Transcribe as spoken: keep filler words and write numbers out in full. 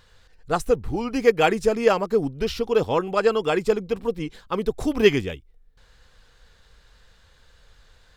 রাস্তার ভুল দিকে গাড়ি চালিয়ে আমাকে উদ্দেশ্য করে হর্ন বাজানো গাড়িচালকদের প্রতি আমি তো খুব রেগে যাই।